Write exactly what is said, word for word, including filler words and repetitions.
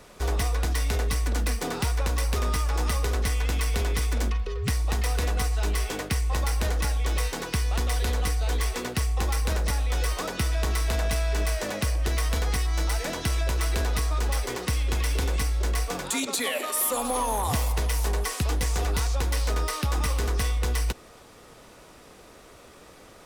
Somos